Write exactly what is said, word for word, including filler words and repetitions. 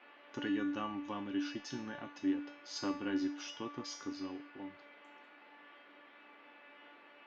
Завтра я дам вам решительный ответ, — сообразив что-то, сказал он.